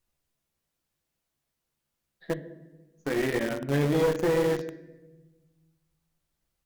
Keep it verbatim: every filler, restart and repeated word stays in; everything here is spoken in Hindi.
सही है यार, मैं भी ऐसे